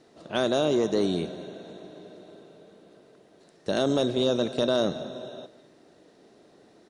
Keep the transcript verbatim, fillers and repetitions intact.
على يديه. تأمل في هذا الكلام.